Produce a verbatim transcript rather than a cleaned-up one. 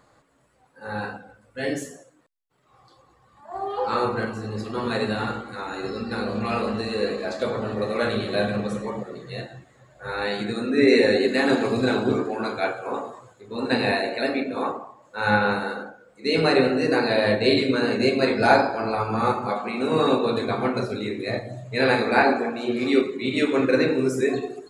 Friends ஆமாம் friends, நீங்கள் சொன்ன மாதிரி தான். இது வந்து நாங்கள் ரொம்ப நாள் வந்து கஷ்டப்பட்டோன்றதோட நீங்கள் எல்லோரும் ரொம்ப சப்போர்ட் பண்ணீங்க. இது வந்து என்னென்ன உங்களுக்கு வந்து நாங்கள் ஊருக்கு போகணுன்னா காட்டுறோம். இப்போ வந்து நாங்கள் கிளம்பிட்டோம். இதே மாதிரி வந்து நாங்கள் டெய்லி இதே மாதிரி விளாக் பண்ணலாமா அப்படின்னு கொஞ்சம் கமெண்ட்டில் சொல்லியிருக்கேன். ஏன்னா நாங்கள் விளாக் பண்ணி வீடியோ வீடியோ பண்ணுறதே புதுசு.